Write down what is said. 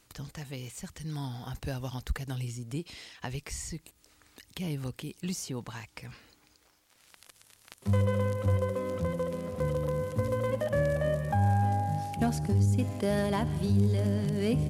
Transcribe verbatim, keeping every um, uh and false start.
dont tu avais certainement un peu à voir, en tout cas dans les idées, avec ce qu'a évoqué Lucie Aubrac. Lorsque c'était la ville et